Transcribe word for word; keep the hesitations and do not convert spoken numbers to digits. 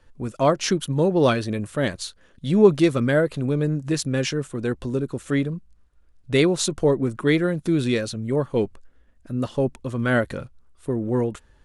With our troops mobilizing in France, you will give American women this measure for their political freedom? They will support with greater enthusiasm your hope and the hope of America for world